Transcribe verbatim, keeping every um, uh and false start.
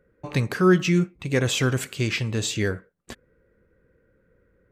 helped encourage you to get a certification this year.